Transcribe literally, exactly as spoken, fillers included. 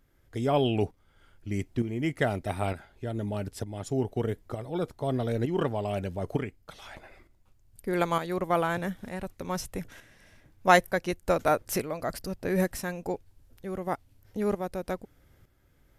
Jallu liittyy niin ikään tähän Janne mainitsemaan suurkurikkaan. Oletko Anna-Leena jurvalainen vai kurikkalainen? Kyllä mä oon jurvalainen ehdottomasti. Vaikkakin tota, silloin kaksituhattayhdeksän, kun Jurva, Jurva tota,